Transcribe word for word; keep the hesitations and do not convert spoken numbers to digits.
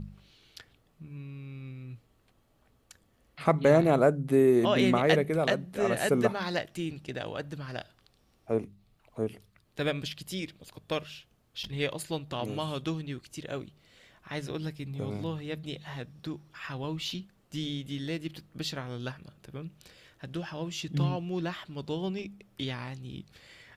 مم، حبة يعني يعني على قد اه يعني بالمعايرة قد كده، على قد قد على قد السلة. معلقتين كده او قد معلقة. حلو. حلو. تمام، مش كتير، ما تكترش، عشان هي اصلا طعمها ماشي. دهني وكتير قوي. عايز اقول لك اني تمام. والله يا ابني هتدوق حواوشي، دي دي اللي هي دي بتتبشر على اللحمه، تمام. هتدوق حواوشي مم. طعمه لحم ضاني يعني.